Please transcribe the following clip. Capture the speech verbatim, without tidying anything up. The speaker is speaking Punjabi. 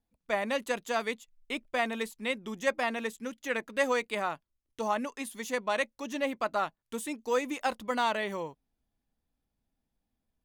ਪੈਨਲ ਚਰਚਾ ਵਿੱਚ ਇੱਕ ਪੈਨਲਿਸਟ ਨੇ ਦੂਜੇ ਪੈਨਲਿਸਟ ਨੂੰ ਝਿੜਕਦੇ ਹੋਏ ਕਿਹਾ, ਤੁਹਾਨੂੰ ਇਸ ਵਿਸ਼ੇ ਬਾਰੇ ਕੁੱਝ ਨਹੀਂ ਪਤਾ, ਤੁਸੀਂ ਕੋਈ ਵੀ ਅਰਥ ਬਣਾ ਰਹੇ ਹੋ।